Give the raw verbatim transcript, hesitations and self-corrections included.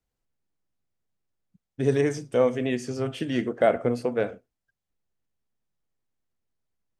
Beleza, então, Vinícius, eu te ligo, cara, quando eu souber.